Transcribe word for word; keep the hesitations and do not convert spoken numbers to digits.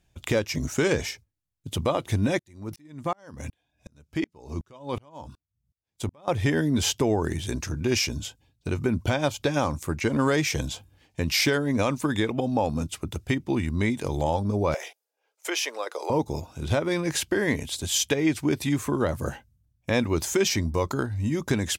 But catching fish, it's about connecting with the environment and the people who call it home. It's about hearing the stories and traditions that have been passed down for generations and sharing unforgettable moments with the people you meet along the way. Fishing like a local is having an experience that stays with you forever. And with Fishing Booker, you can experience